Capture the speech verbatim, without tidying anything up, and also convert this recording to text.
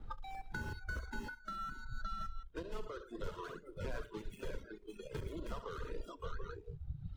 The number number has been checked. The number is number.